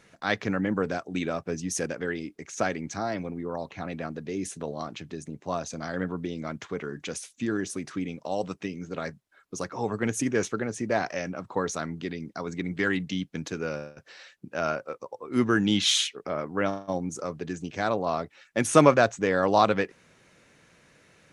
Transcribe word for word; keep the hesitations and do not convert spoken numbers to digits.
I can remember that lead up, as you said, that very exciting time when we were all counting down the days to the launch of Disney Plus. And I remember being on Twitter, just furiously tweeting all the things that I was like, oh, we're going to see this, we're going to see that. And of course, I'm getting, I was getting very deep into the uh, uber niche uh, realms of the Disney catalog. And some of that's there. A lot of it